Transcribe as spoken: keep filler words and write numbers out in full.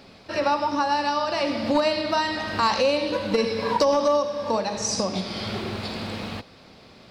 Lo que vamos a dar ahora es vuelvan a Él de todo corazón.